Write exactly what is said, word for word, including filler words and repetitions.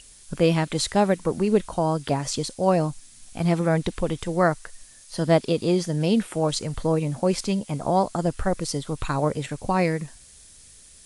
They have discovered what we would call gaseous oil and have learned to put it to work, so that it is the main force employed in hoisting and all other purposes where power is required.